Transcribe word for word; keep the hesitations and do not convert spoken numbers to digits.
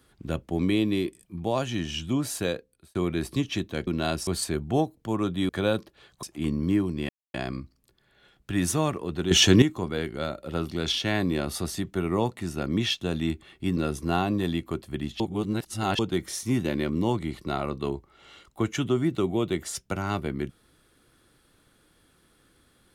da pomeni Božič duh se, se uresniči tako v nas, ko se Bog porodi krat in mi v njem. Prizor odrešenikovega razglašenja so si preroki zamišljali in naznanjali kot veličasten dogodek snidenja mnogih narodov, kot čudovit dogodek sprave med